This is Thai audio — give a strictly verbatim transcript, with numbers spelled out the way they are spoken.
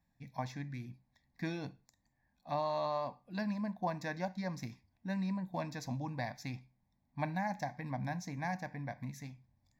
or should be คือเอ่อเรื่องนี้มันควรจะยอดเยี่ยมสิเรื่องนี้มันควรจะสมบูรณ์แบบสิมันน่าจะเป็นแบบนั้นสิน่าจะเป็นแบบนี้สิ